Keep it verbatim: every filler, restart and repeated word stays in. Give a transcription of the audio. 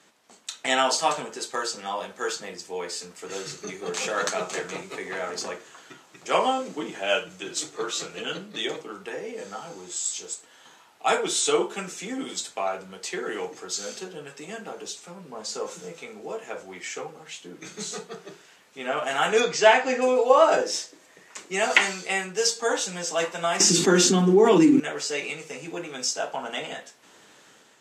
And I was talking with this person, and I'll impersonate his voice, and for those of you who are sharp out there, maybe figure out, he's like, John, we had this person in the other day, and I was just, I was so confused by the material presented, and at the end I just found myself thinking, what have we shown our students? You know, and I knew exactly who it was. You know, and, and this person is like the nicest person in the world. He would never say anything. He wouldn't even step on an ant.